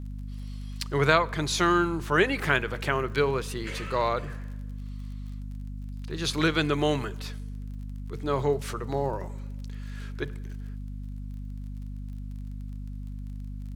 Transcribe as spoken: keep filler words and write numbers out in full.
and without concern for any kind of accountability to God. They just live in the moment with no hope for tomorrow. But